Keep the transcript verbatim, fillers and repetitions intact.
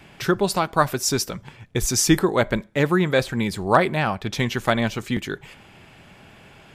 Triple Stock Profits System. It's the secret weapon every investor needs right now to change their financial future.